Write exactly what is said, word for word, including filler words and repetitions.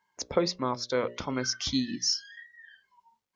Its postmaster Thomas Keyes.